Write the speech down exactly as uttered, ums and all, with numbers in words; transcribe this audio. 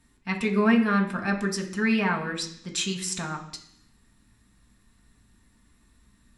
After going on for upwards of three hours, the chief stopped.